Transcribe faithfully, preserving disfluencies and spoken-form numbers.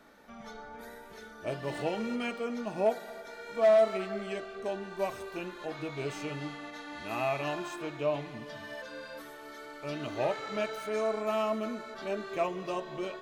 Het begon met een hok waarin je kon wachten op de bussen naar Amsterdam. Een hok met veel ramen, men kan dat beamen.